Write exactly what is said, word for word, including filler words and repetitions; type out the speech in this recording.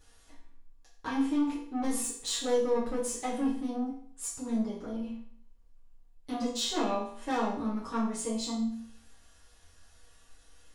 I think Miss Schlegel puts everything splendidly. And a chill fell on the conversation.